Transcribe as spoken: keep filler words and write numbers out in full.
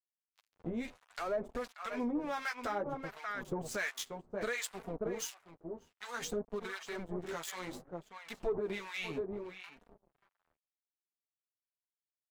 E ela está no mínimo a metade, metade. São sete. São três por concurso. E o restante poderia ter modificações que poderiam ir